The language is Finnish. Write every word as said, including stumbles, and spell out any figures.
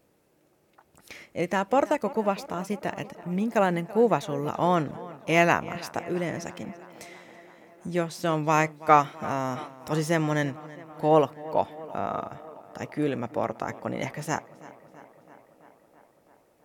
Eli tämä portaikko kuvastaa sitä, että minkälainen kuva sulla on elämästä yleensäkin. Jos se on vaikka äh, tosi semmoinen kolkko äh, tai kylmä portaikko, niin ehkä sä